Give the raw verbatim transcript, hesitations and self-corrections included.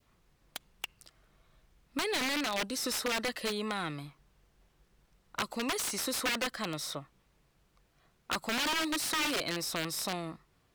Me nana na odi susu adaka yi maame. Akoma si susu adaka no so. Akoma no ho so ye ensonson.